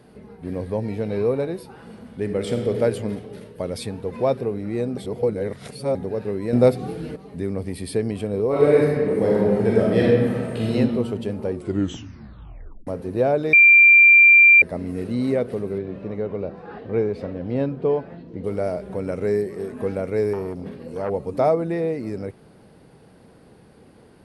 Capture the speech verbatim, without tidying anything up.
de unos dos millones de dólares. La inversión total son para ciento cuatro viviendas, ojo, la ciento cuatro viviendas de unos dieciséis millones de dólares, lo cual comprende también quinientos ochenta y tres materiales, la caminería, todo lo que tiene que ver con la red de saneamiento y con la, con la red, con la red de agua potable y de energía.